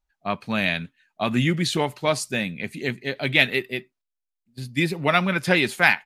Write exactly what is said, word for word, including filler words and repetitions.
uh, plan. Uh, the Ubisoft Plus thing. If, if, if again, it, it these what I'm going to tell you is fact.